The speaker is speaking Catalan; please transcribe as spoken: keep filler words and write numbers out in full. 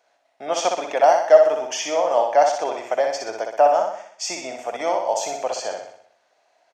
No s'aplicarà cap reducció en el cas que la diferència detectada sigui inferior al cinc per cent.